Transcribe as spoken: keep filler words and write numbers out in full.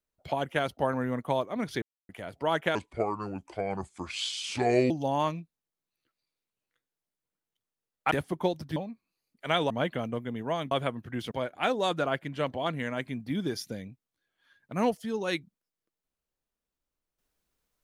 podcast partner, what do you want to call it? I'm going to say podcast. Broadcast partner with Connor for so long. Difficult to do. And I love Mike on, don't get me wrong. I love having producer, but I love that I can jump on here and I can do this thing. And I don't feel like